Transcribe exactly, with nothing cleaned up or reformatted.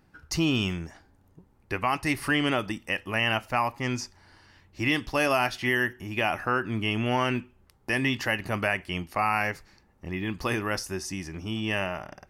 Devonta Freeman of the Atlanta Falcons. He didn't play last year. He got hurt in game one. Then he tried to come back game five, and he didn't play the rest of the season. He uh,